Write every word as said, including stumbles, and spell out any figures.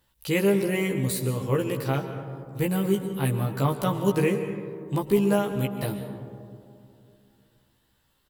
ᱠᱮᱨᱚᱞ ᱨᱮ ᱢᱩᱥᱞᱟᱹ ᱦᱚᱲᱞᱮᱠᱷᱟ ᱵᱮᱱᱟᱣᱤᱡ ᱟᱭᱢᱟ ᱜᱟᱣᱛᱟ ᱢᱩᱫᱽᱨᱮ ᱢᱟᱯᱯᱤᱞᱟᱼ ᱢᱤᱫᱴᱟᱝ᱾